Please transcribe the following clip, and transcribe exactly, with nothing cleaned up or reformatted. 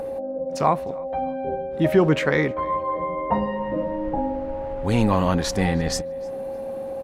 It's awful. You feel betrayed. We ain't gonna understand this.